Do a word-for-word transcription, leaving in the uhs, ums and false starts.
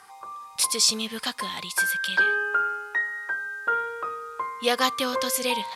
慎み深くあり続ける。やがて訪れる